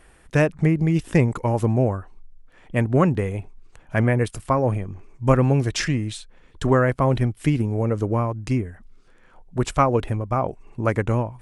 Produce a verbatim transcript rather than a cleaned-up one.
That made me think all the more, and one day I managed to follow him, but among the trees, to where I found him feeding one of the wild deer, which followed him about like a dog.